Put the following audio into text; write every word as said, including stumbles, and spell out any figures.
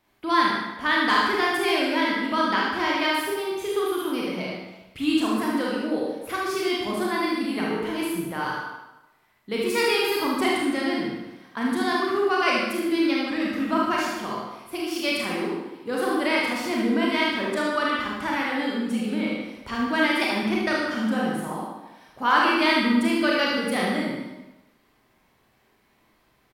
또한 반낙태단체에 의한 이번 낙태 알약 승인 취소 소송에 대해 비정상적이고 상식을 벗어나는 일이라고 평했습니다. 레티샤 제임스 검찰총장은 안전하고 효과가 입증된 약물을 불법화시켜 생식의 자유, 여성들의 자신의 몸에 대한 결정권을 박탈하려는 움직임을 방관하지 않겠다고 강조하면서 과학에 대한 논쟁거리가 되지 않는